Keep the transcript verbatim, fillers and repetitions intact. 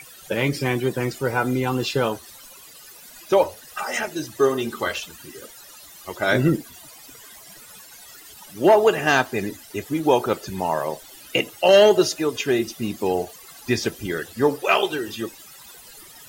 Thanks, Andrew. Thanks for having me on the show. So I have this burning question for you. Okay. Mm-hmm. What would happen if we woke up tomorrow and all the skilled trades people disappeared? Your welders, your